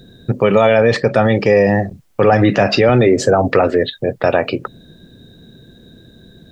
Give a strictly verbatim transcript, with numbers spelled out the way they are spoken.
Pues lo agradezco también que por la invitación y será un placer estar aquí.